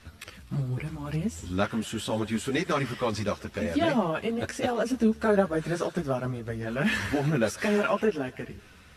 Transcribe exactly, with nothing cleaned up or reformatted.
Môre Marius. Lekker om so saam met jou so net na die vakansiedag te kuier, ja, nee? En ek sê al is dit hoe koud daar buite, dis altyd warm hier by julle. Wonderlik. Kuier altyd lekker hier.